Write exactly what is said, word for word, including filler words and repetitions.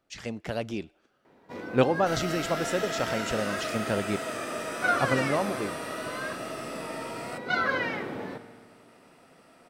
ממשיכים כרגיל. לרוב האנשים זה נשמע בסדר שהחיים שלהם ממשיכים כרגיל, אבל הם לא אמורים.